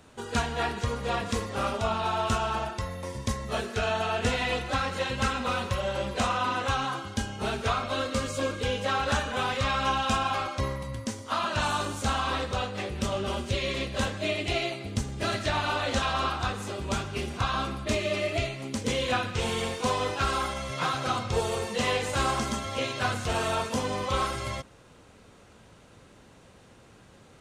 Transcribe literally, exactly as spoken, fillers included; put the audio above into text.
Dan juga jutawan berkereta jenama negara, megah menyusut di jalan raya. Alam cyber teknologi terkini, kejayaan semakin hampiri. Biar di kota ataupun desa, kita semua